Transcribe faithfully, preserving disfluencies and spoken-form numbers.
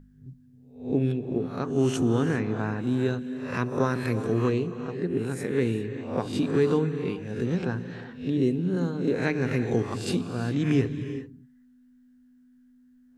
cùng của các vua chúa này và đi uh, tham quan thành phố Huế. Tiếp đến là sẽ về Quảng Trị quê tôi để uh, thứ nhất là đi đến uh, địa danh là thành cổ Quảng Trị và đi biển.